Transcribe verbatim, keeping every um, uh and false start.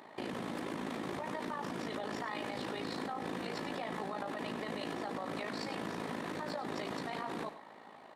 When the positival sign is switched off, please be careful when opening the bins above your sinks, as objects may have fallen.